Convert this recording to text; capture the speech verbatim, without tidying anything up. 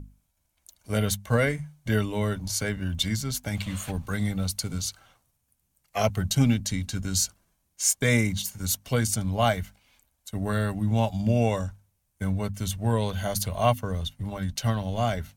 Let us pray. Dear Lord and Savior Jesus, thank you for bringing us to this opportunity, to this stage, to this place in life, to where we want more than what this world has to offer us. We want eternal life.